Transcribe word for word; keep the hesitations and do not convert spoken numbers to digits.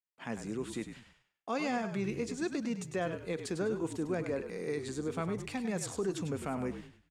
پذیرفتید. آقای عبیری اجازه بدید در ابتدای گفتگو اگر اجازه بفرمایید کمی از خودتون بفرمایید.